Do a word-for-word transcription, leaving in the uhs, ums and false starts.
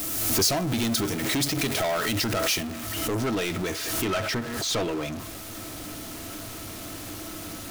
The song begins with an acoustic guitar introduction overlaid with electric soloing.